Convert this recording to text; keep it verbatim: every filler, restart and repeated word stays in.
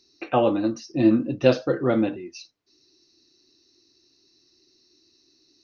elements in Desperate Remedies.